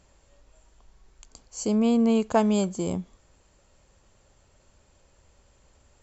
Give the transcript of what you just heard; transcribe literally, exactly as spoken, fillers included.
семейные комедии